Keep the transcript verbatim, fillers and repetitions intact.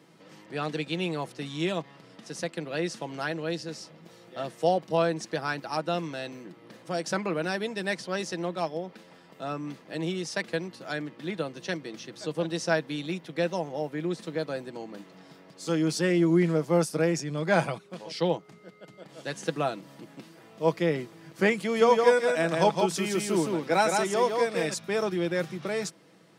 We are in the beginning of the year. It's the second race from nine races, uh, four points behind Adam. And for example, when I win the next race in Nogaro, um, and he is second, I'm leader on the championship. So from this side, we lead together or we lose together in the moment. So you say you win the first race in Nogaro? For sure. That's the plan. Okay. Thank you, Jochen, and, and hope, hope to see you soon. Grazie, Jochen, e spero di vederti presto.